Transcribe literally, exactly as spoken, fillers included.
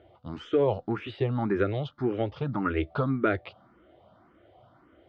On sort officiellement des annonces pour rentrer dans les comebacks.